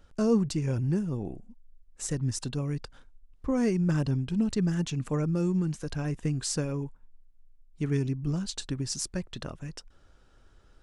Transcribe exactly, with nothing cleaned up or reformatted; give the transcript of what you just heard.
"Oh dear, no," said Mister Dorrit. "Pray, madam, do not imagine for a moment that I think so." He really blushed to be suspected of it.